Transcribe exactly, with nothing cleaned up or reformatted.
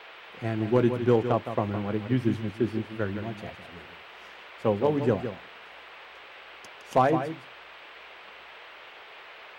and what it's built up from and what it uses, which isn't very much actually. So what we do? Slides.